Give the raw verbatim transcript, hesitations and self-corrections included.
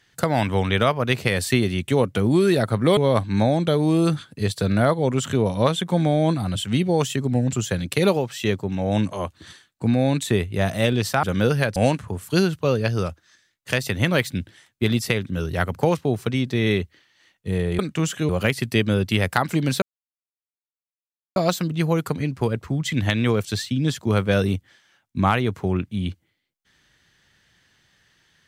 Godmorgen, vågn lidt op, og det kan jeg se, at I har gjort derude. Jakob Lund, morgen derude. Esther Nørgaard, du skriver også godmorgen. Anders Viborg siger godmorgen. Susanne Kælderup siger godmorgen. Og godmorgen til jer alle sammen, der er med her til morgen på Frihedsbrevet. Jeg hedder Christian Henriksen. Vi har lige talt med Jakob Korsbo, fordi det, øh, du skriver rigtigt det med de her kampfly, men så også, som vi lige hurtigt kom ind på, at Putin, han jo efter sigende skulle have været i Mariupol i